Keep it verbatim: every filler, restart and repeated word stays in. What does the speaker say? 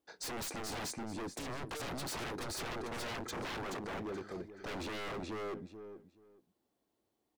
si myslím, si myslím, že tím úplně, co se tak se hodně předáděli tolik. Takže, takže